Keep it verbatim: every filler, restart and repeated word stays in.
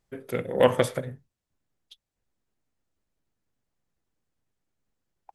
وارخص حاجة.